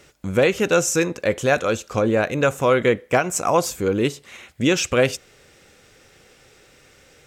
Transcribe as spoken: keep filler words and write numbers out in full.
Welche das sind, erklärt euch Kolja in der Folge ganz ausführlich. Wir sprechen